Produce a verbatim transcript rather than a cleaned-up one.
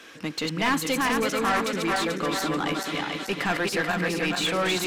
McGymnastics is hard to reach your goals in life. It covers your unread stories,